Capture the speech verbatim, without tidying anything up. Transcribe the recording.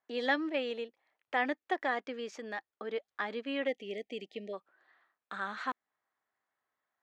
ഇളം വെയിലിൽ തണുത്ത കാറ്റ് വീശുന്ന ഒരു അരുവിയുടെ തീരത്ത് ഇരിക്കുമ്പോ, ആഹാ!